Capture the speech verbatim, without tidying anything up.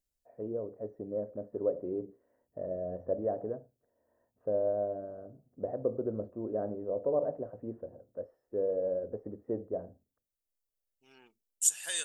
صحية، وتحس إن هي في نفس الوقت إيه، آه سريعة كده. فبحب البيض المسلوق، يعني يعتبر أكلة خفيفة بس آه بس بتسد يعني. مم. صحية